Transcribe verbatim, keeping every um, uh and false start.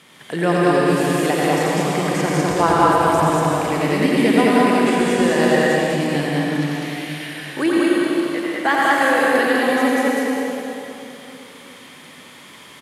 Alors, euh, c'est la création de quelque chose de trois années, il y a vraiment quelque chose de... Oui, oui, parce que